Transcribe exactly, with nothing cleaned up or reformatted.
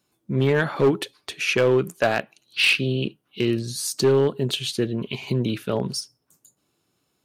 Mir Hote to show that she is still interested in Hindi films.